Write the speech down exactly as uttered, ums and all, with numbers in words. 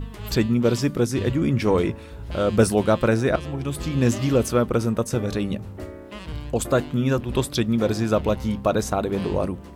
přední verzi Prezi Edu Enjoy bez loga Prezi a s možností nezdílet své prezentace veřejně. Ostatní za tuto střední verzi zaplatí padesát devět dolarů.